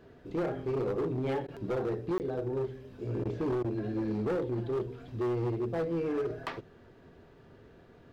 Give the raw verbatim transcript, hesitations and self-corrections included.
Viaje Oruña, Bode Piélagos, Gollutos, de Valle